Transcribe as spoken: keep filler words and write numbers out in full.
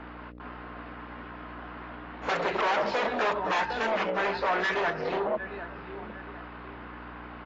But the concept of maximum number is already assumed.